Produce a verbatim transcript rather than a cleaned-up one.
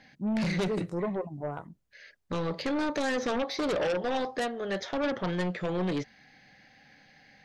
음, 그래서 물어보는 거야. 어, 캐나다에서 확실히 언어 때문에 차별받는 경우는 있,